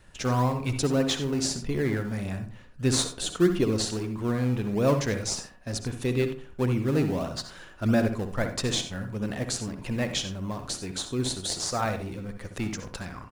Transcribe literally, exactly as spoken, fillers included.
strong, intellectually superior man, this scrupulously groomed and well-dressed as befitted what he really was, a medical practitioner with an excellent connection amongst the exclusive society of a cathedral town.